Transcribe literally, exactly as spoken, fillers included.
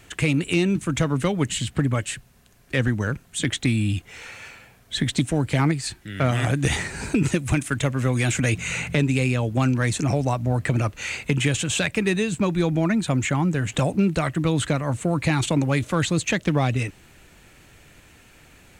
came in for Tuberville, which is pretty much everywhere, sixty, sixty-four counties mm-hmm. uh, that went for Tuberville yesterday, and the A L one race, and a whole lot more coming up in just a second. It is Mobile Mornings. I'm Sean. There's Dalton. Doctor Bill's got our forecast on the way. First, let's check the ride in.